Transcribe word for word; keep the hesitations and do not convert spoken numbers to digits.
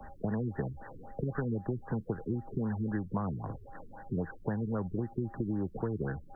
in Asia, covering a distance of eighteen hundred miles and extending obliquely to the equator